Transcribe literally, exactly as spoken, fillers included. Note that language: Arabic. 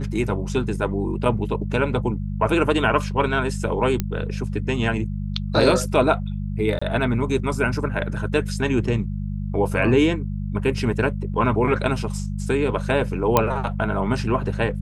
ايه، طب وصلت، طب و- طب وطب والكلام ده كله. وعلى فكره فادي ما يعرفش حوار ان انا لسه قريب شفت الدنيا يعني دي. فيا ايوه. اسطى لا، هي انا من وجهه نظري انا شوف، انا دخلت لك في سيناريو تاني. هو اه. فعليا ما كانش مترتب، وانا بقول لك انا شخصيه بخاف، اللي هو لا انا لو ماشي لوحدي خايف.